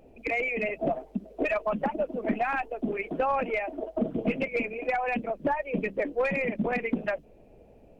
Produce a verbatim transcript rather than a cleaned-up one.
Increíble eso. Pero contando sus relatos, sus historias, gente que vive ahora en Rosario y que se fue después de la